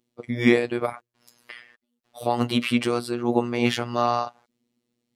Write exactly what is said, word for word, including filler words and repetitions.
约，对吧？皇帝批折子如果没什么